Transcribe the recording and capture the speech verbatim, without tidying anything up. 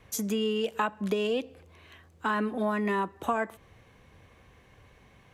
The update. I'm on uh, part